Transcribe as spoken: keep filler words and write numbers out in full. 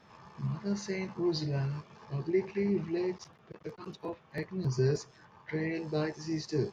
Mother Saint Ursula publicly relates the account of Agnes's trial by the sisters.